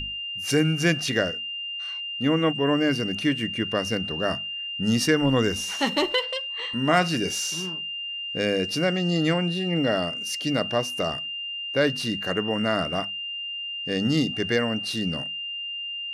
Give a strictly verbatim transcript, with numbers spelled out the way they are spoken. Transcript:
全然違う。日本のボロネーゼの きゅうじゅうきゅうパーセント が偽物です。マジです、うんえー。ちなみに日本人が好きなパスタ、だいいちいカルボナーラ、えー、にいペペロンチーノ、